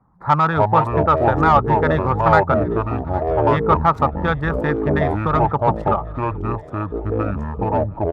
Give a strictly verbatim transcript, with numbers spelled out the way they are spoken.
ସ୍ଥାନରେ ଉପସ୍ଥିତ ସେନା ଅଧିକାରୀ ଘୋଷଣା କଲେ ଏ କଥା ସତ୍ୟ ଯେ ସେ ଥିଲେ ଈଶ୍ୱରଙ୍କ ପୁତ୍ର।